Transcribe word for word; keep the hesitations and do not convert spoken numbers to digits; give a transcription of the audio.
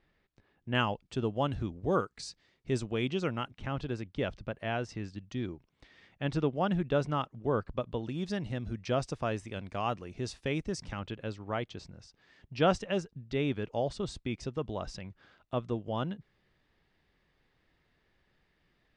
Now, to the one who works, his wages are not counted as a gift, but as his due. And to the one who does not work, but believes in him who justifies the ungodly, his faith is counted as righteousness. Just as David also speaks of the blessing of the one